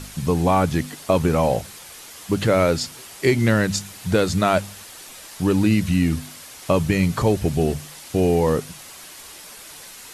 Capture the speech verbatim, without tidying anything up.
the logic of it all, because ignorance does not relieve you of being culpable for